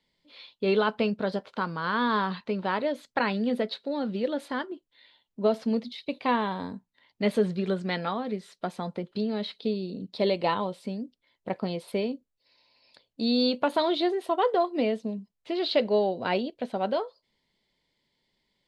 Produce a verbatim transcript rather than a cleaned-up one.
E aí lá tem Projeto Tamar, tem várias prainhas, é tipo uma vila, sabe? Gosto muito de ficar nessas vilas menores, passar um tempinho, acho que, que é legal, assim, para conhecer. E passar uns dias em Salvador mesmo. Você já chegou aí para Salvador?